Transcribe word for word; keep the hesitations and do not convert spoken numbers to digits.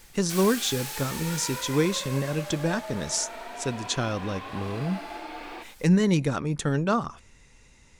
"His lordship got me a situation at a tobacconist's," said the childlike moon, "and then he got me turned off."